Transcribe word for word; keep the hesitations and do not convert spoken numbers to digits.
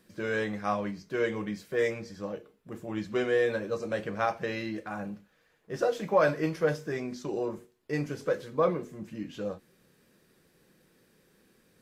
doing, how he's doing all these things, he's like with all these women and it doesn't make him happy, and it's actually quite an interesting sort of introspective moment from Future.